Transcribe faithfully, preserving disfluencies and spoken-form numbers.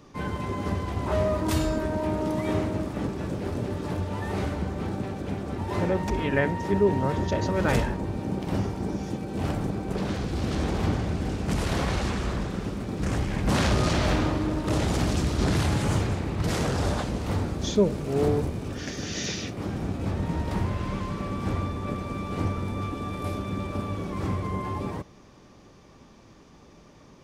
Cái nó bị lém cái đùm nó chạy sang bên này à? Sổ